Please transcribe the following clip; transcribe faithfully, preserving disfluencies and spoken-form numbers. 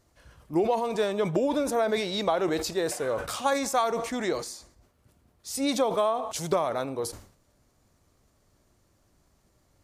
로마 황제는요, 모든 사람에게 이 말을 외치게 했어요. 카이사르 큐리오스. 시저가 주다라는 것을.